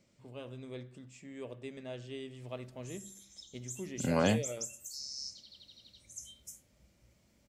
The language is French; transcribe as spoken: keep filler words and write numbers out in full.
découvrir de nouvelles cultures, déménager, vivre à l'étranger. Et du coup, j'ai Ouais. changé, euh,